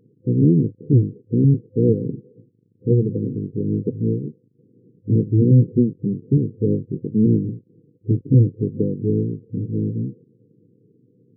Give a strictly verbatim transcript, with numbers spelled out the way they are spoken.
The name of Prince James Boyd heard about these lines of hers, and the blind feet and true forces of men who penetrated their words and heavens.